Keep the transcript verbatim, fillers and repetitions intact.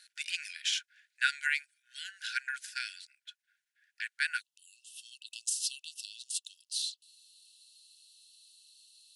the English, numbering one hundred thousand, at Bannockburn fought against thirty thousand Scots.